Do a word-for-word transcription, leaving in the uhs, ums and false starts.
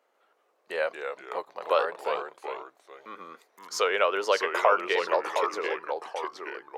Yeah, yeah, yeah. Pokemon but, card thing. thing. thing. Mm-hmm. Mm-hmm. So, you know, there's like so, a card know, game like and all the kids are like, all the kids are like,